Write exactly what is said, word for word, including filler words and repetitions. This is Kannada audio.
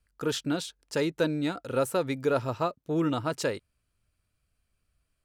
ಕೃಷ್ಣಶ್ ಚೈತನ್ಯ ರಸ ವಿಗ್ರಹಃ ಪೂರ್ಣಃ ಚೈ.